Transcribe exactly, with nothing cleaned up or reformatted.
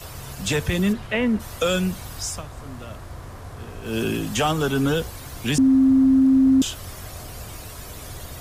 cephenin en ön safında e, canlarını risk